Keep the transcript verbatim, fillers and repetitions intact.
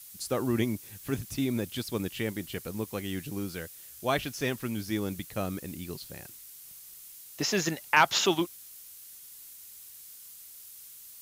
start rooting for the team that just won the championship and look like a huge loser. Why should Sam from New Zealand become an Eagles fan? This is an absolute